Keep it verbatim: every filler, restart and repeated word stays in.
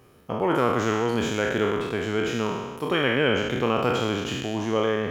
A boli tam akože rôzne všelijaké roboty, takže väčšinou, toto inak neviem, že keď to natáčali, že či používali aj